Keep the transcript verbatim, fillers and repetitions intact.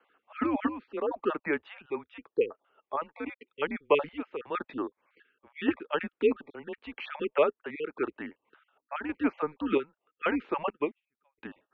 हळूहळू सराव कर्त्याची लवचिकता, आंतरिक आणि बाह्य सामर्थ्य, वेग आणि तग धरण्याची क्षमता तयार करते आणि ते संतुलन आणि समन्वय शिकवते.